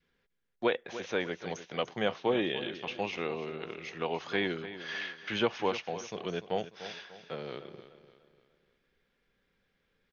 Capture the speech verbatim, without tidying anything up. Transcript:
Ouais, c'est ça exactement. C'était ma première fois et franchement, je, je le referai euh, plusieurs fois, je pense, honnêtement. Euh,